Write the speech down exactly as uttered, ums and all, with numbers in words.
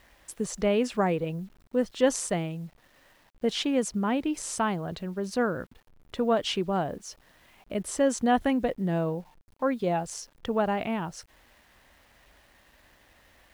this day's writing with just saying that she is mighty silent and reserved to what she was, and says nothing but no or yes to what I ask.